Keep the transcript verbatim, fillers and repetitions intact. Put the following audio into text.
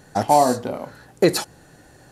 That's hard though. It's